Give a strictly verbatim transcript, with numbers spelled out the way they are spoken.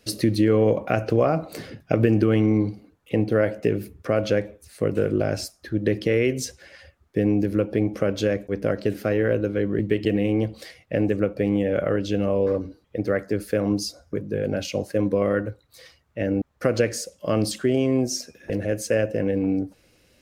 studio à toi. I've been doing interactive projects for the last two decades. Been developing project with Arcade Fire at the very beginning and developing uh, original interactive films with the National Film Board and projects on screens, in headset and in